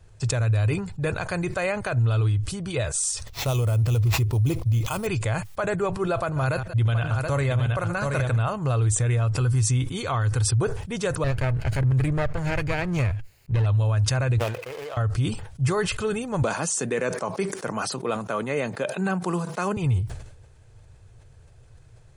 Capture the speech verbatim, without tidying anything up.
secara daring dan akan ditayangkan melalui P B S, saluran televisi publik di Amerika pada dua puluh delapan Maret, di mana aktor yang pernah terkenal melalui serial televisi E R tersebut dijadwalkan akan menerima penghargaannya. Dalam wawancara dengan A A R P, George Clooney membahas sederet topik termasuk ulang tahunnya yang ke enam puluh tahun ini.